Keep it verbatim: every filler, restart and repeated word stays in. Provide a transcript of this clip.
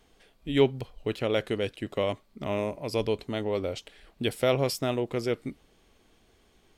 jobb, hogyha lekövetjük a, a, az adott megoldást. Ugye felhasználók azért